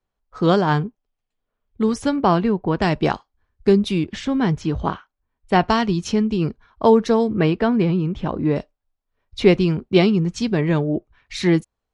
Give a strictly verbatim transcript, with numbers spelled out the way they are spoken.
荷兰，卢森堡六国代表根据舒曼计划，在巴黎签订欧洲煤钢联营条约，确定联营的基本任务是